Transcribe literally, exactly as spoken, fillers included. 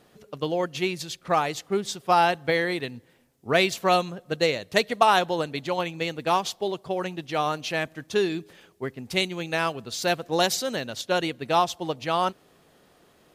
of the Lord Jesus Christ, crucified, buried, and raised from the dead. Take your Bible and be joining me in the Gospel according to John chapter two. We're continuing now with the seventh lesson and a study of the Gospel of John.